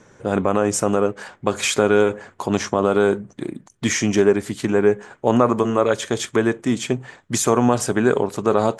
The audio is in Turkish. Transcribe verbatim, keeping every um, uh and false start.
Yani bana insanların bakışları, konuşmaları, e, düşünceleri, fikirleri onlar da bunları açık açık belirttiği için bir sorun varsa bile ortada rahat